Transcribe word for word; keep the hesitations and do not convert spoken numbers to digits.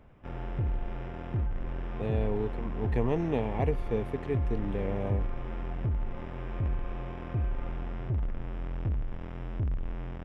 آآ وكم وكمان عارف فكرة ال